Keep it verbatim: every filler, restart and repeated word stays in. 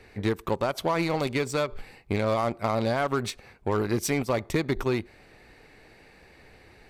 difficult. That's why he only gives up, you know, on, on average, or it seems like typically